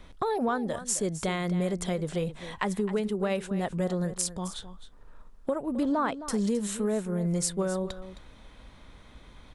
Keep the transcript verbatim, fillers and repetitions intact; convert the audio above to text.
I wonder, said Dan meditatively, as we went away from that redolent spot, what it would be like to live forever in this world.